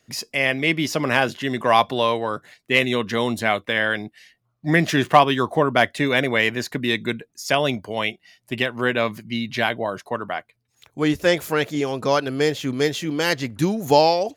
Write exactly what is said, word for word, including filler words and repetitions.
and maybe someone has Jimmy Garoppolo or Daniel Jones out there, and Minshew is probably your quarterback too. Anyway, this could be a good selling point to get rid of the Jaguars quarterback. What do you think, Frankie, on Gardner Minshew? Minshew Magic Duval?